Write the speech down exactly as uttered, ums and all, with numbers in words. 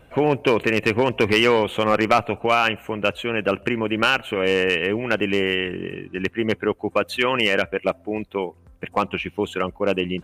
Conto, tenete conto che io sono arrivato qua in fondazione dal primo di marzo e, e una delle, delle prime preoccupazioni era per l'appunto, per quanto ci fossero ancora degli